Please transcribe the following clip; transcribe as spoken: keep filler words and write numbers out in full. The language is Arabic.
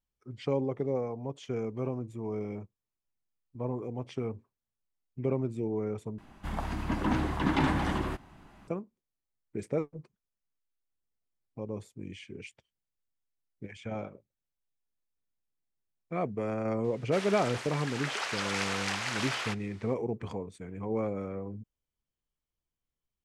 ان شاء الله كده ماتش بيراميدز و بيراميدز- ماتش بيراميدز وصن داونز في استاد. خلاص ماشي قشطة. ماشي ه- لا ب- مش عارف، لا الصراحة ماليش آه، ماليش يعني انتماء أوروبي خالص يعني هو